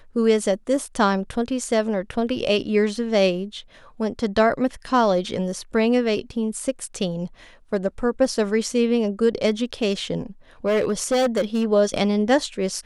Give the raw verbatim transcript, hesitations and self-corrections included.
who is at this time twenty-seven or twenty-eight years of age, went to Dartmouth College in the spring of eighteen sixteen for the purpose of receiving a good education, where it was said that he was an industrious